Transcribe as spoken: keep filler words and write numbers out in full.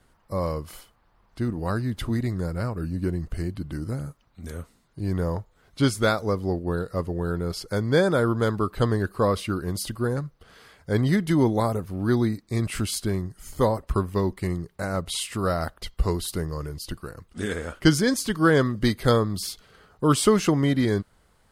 of, dude, why are you tweeting that out? Are you getting paid to do that? Yeah. You know, just that level of, aware, of awareness. And then I remember coming across your Instagram, and you do a lot of really interesting, thought-provoking, abstract posting on Instagram. Yeah. Because Instagram becomes, or social media